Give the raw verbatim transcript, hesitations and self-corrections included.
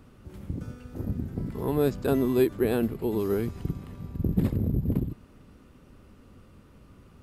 Almost done the loop round Uluru.